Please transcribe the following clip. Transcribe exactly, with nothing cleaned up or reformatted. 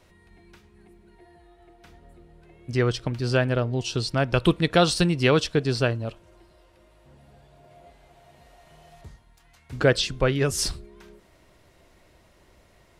Девочкам-дизайнерам лучше знать. Да тут, мне кажется, не девочка-дизайнер. Гачи-боец.